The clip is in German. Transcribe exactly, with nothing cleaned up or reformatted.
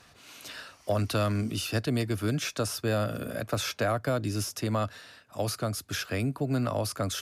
Und ähm, ich hätte mir gewünscht, dass wir etwas stärker dieses Thema Ausgangsbeschränkungen, Ausgangsstopps